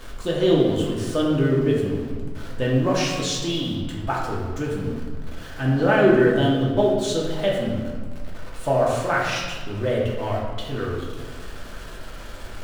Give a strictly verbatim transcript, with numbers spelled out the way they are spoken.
The hills with thunder riven, then rush the steed to battle driven, and louder than the bolts of heaven, far flashed the red artillery.